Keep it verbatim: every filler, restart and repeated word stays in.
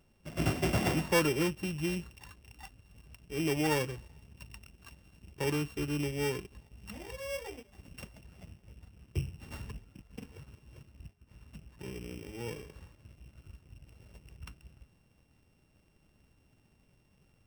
You pour the M T G in the water. Pour this shit in the water. Put it in the water.